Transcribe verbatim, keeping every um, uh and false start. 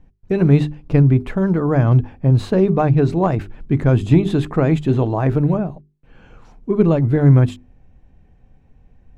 Enemies can be turned around and saved by his life because Jesus Christ is alive and well. We would like very much